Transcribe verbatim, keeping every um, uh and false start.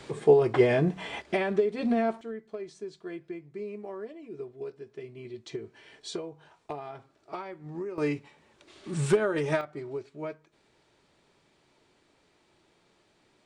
full again, and they didn't have to replace this great big beam or any of the wood that they needed to. So uh, I'm really very happy with what